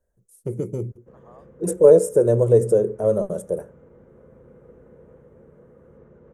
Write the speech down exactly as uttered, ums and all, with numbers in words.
Después tenemos la historia. Ah, no, espera.